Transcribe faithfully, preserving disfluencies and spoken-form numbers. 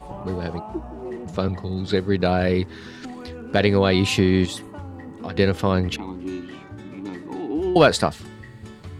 We were having phone calls every day, batting away issues, identifying challenges, you know, all, all that stuff.